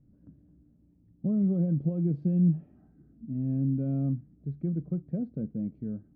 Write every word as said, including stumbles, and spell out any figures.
We're going to go ahead and plug this in and uh, just give it a quick test, I think, here.